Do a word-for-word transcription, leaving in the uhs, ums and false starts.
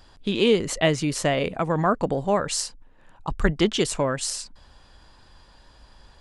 He is, as you say, a remarkable horse, a prodigious horse.